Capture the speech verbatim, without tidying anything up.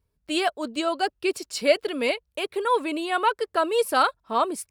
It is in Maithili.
वित्तीय उद्योगक किछु क्षेत्रमे एखनहु विनियमक कमीसँ हम स्तब्ध छी।